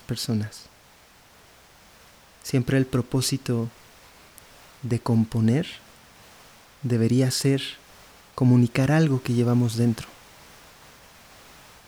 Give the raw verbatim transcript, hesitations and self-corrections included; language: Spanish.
personas. Siempre el propósito de componer debería ser comunicar algo que llevamos dentro.